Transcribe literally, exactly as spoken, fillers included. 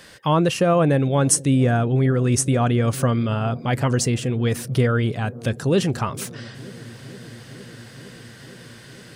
on the show. And then once the uh, when we release the audio from uh, my conversation with Gary at the Collision Conf.